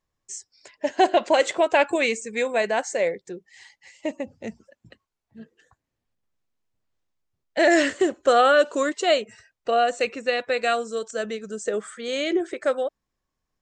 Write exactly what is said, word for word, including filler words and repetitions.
Pode contar com isso, viu? Vai dar certo. Pô, curte aí. Pô, se você quiser pegar os outros amigos do seu filho, fica à vontade.